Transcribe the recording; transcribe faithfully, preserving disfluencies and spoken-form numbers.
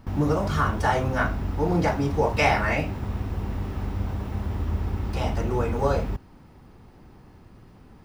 มึงก็ต้องถามใจมึงอะว่ามึงอยากมีผัวแก่ไหมแก่แต่รวยนะเว้ย